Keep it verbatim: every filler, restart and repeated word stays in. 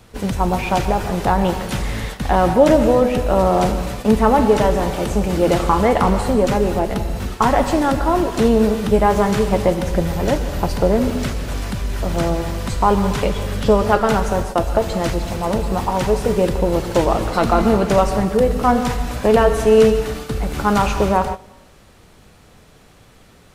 Ինձ համար շատ լավ ընտանիք, որը որ ինձ համար երազանք է, այսինքն երեխաներ, ամուսին եղավ եւ այլն։ Առաջին անգամ իմ երազանքի հետևից գնալը աստորեն սպալմունք էր։ Ժողովրդական ասացված կա, չնայած չեմ անում, ուզում եմ աղվեսը երկով ոտքով հակառակն, որտեղ ասում են դու այդքան խելացի, այդքան աշխուժախ